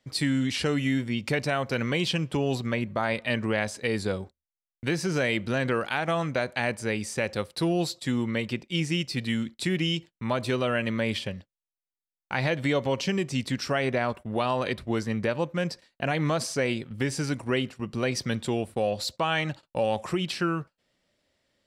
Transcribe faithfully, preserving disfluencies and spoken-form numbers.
to show you the cutout animation tools made by Andreas Ezo. This is a Blender add-on that adds a set of tools to make it easy to do two D modular animation. I had the opportunity to try it out while it was in development, and I must say this is a great replacement tool for spine or creature.